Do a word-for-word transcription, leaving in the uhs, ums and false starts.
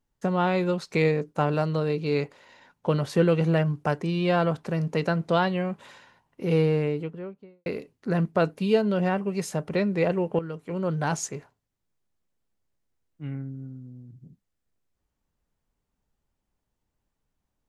Sam Idles, que está hablando de que conoció lo que es la empatía a los treinta y tantos años. Eh, yo creo que la empatía no es algo que se aprende, es algo con lo que uno nace. Mm,